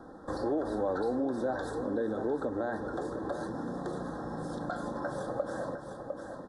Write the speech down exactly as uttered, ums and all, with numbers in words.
gỗ và gỗ mun ra, còn đây là gỗ cẩm lai.